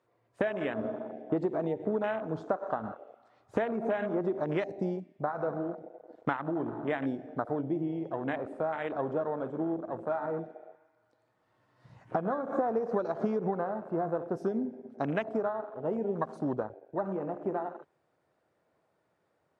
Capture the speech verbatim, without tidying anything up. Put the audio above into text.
ثانيا يجب أن يكون مشتقا. ثالثا يجب أن يأتي بعده معمول، يعني مفعول به أو نائب فاعل أو جار ومجرور أو فاعل. النوع الثالث والأخير هنا في هذا القسم النكرة غير المقصودة، وهي نكرة